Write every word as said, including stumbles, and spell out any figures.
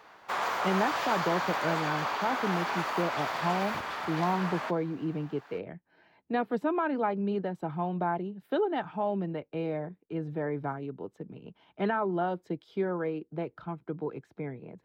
And that's why Delta Airlines tries to make you feel at home long before you even get there. Now, for somebody like me that's a homebody, feeling at home in the air is very valuable to me. And I love to curate that comfortable experience.